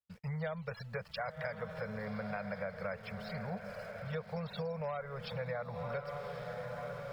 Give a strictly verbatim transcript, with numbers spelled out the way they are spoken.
እኛም በስደት ጫካ ገብተን ነው የምናነጋግራችሁ ሲሉ የኮንሶ ነዋሪዎች ነን ያሉ ሁለት